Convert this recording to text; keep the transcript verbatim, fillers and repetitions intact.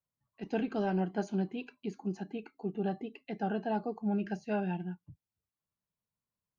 Etorriko da nortasunetik, hizkuntzatik, kulturatik, eta horretarako komunikazioa behar da.